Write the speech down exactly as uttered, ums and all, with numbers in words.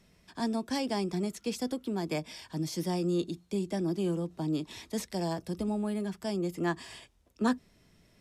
あの海外に種付けした時まであの取材に行っていたので、ヨーロッパに。ですからとても思い入れが深いんですが、真っ